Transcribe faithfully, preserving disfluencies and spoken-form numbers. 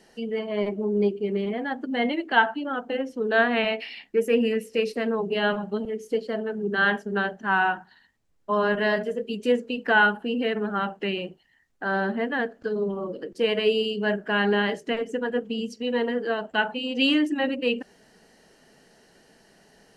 चीजें हैं घूमने के लिए, है ना। तो मैंने भी काफी वहां पे सुना है, जैसे हिल स्टेशन हो गया, वो हिल स्टेशन में मुन्नार सुना था। और अ, जैसे बीचेस भी काफी है वहां पे, अ, है ना। तो चेरई वर्काला इस टाइप से, मतलब बीच भी मैंने अ, काफी रील्स में भी देखा